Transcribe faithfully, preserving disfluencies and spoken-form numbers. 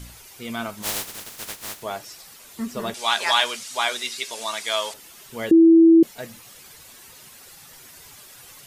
the amount of mold in the Pacific Northwest. Mm-hmm. So, like, why yeah. why would why would these people want to go where a